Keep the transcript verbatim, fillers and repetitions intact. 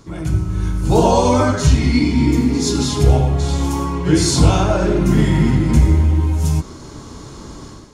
For Jesus walks beside me.